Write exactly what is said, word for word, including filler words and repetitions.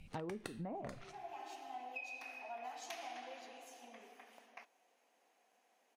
I wish it may. National language, our national language is Hindi.